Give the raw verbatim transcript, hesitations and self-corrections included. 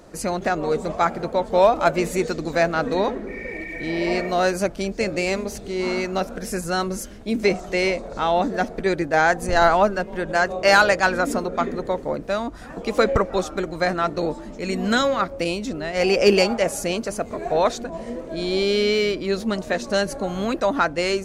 Ontem à noite, no Parque do Cocó, a visita do governador, e nós aqui entendemos que nós precisamos inverter a ordem das prioridades, e a ordem das prioridades é a legalização do Parque do Cocó. Então, o que foi proposto pelo governador, ele não atende, né? ele, ele é indecente, essa proposta, e, e os manifestantes, com muita honradez,